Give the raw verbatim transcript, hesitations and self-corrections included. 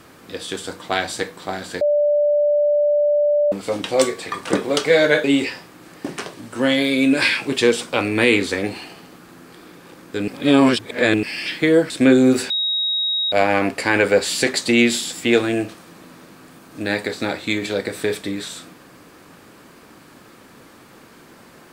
It's just a classic, classic. Let's unplug it, take a quick look at it. The grain, which is amazing. The, you know, and here, smooth. Um, kind of a sixties feeling neck. It's not huge like a fifties.